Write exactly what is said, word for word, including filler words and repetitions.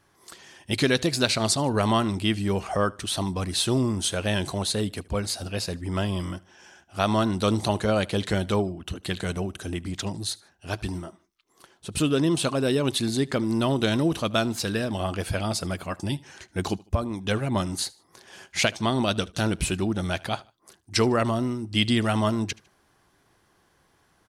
Et que le texte de la chanson « Ramon, give your heart to somebody soon » serait un conseil que Paul s'adresse à lui-même. Ramon, donne ton cœur à quelqu'un d'autre, quelqu'un d'autre que les Beatles, rapidement. Ce pseudonyme sera d'ailleurs utilisé comme nom d'un autre band célèbre en référence à McCartney, le groupe punk The Ramones. Chaque membre adoptant le pseudo de Maca. Joe Ramone, Dee Dee Ramone,